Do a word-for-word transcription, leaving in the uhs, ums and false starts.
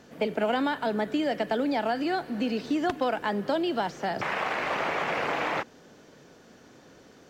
El programa Al Matí de Catalunya Radio, dirigido por Antoni Bassas.